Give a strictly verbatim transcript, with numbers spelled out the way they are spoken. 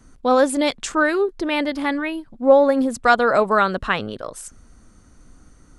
"Well, isn't it true?" demanded Henry, rolling his brother over on the pine needles.